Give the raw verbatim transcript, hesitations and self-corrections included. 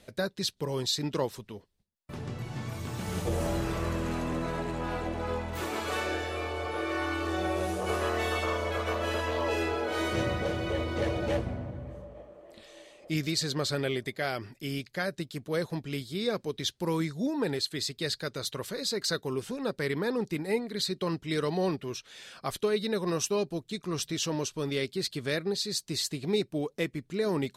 κατά της πρώην συντρόφου του. Οι ειδήσεις μας αναλυτικά. Οι κάτοικοι που έχουν πληγεί από τις προηγούμενες φυσικές καταστροφές εξακολουθούν να περιμένουν την έγκριση των πληρωμών τους. Αυτό έγινε γνωστό από κύκλους της Ομοσπονδιακής Κυβέρνησης τη στιγμή που επιπλέον